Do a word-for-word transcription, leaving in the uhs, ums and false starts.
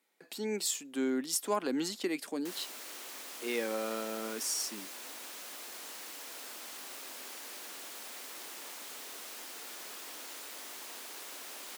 de l'histoire de la musique électronique. Et euh, c'est...